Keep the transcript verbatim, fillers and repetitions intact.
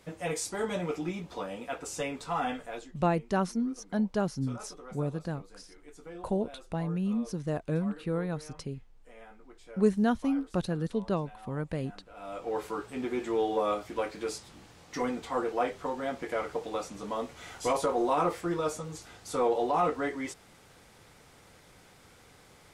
and experimenting with lead playing at the same time as you're by dozens and dozens so were the ducks, caught by means of their own curiosity, with nothing but a little dog for a bait. Uh, or for individual, uh, if you'd like to just join the Target Light program, pick out a couple lessons a month. We also have a lot of free lessons, so a lot of great resources.